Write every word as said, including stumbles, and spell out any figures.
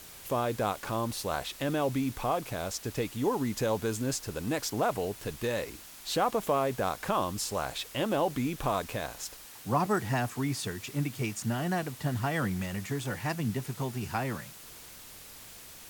Shopify.com slash MLB podcast to take your retail business to the next level today. Shopify.com slash MLB podcast. Robert Half research indicates nine out of ten hiring managers are having difficulty hiring.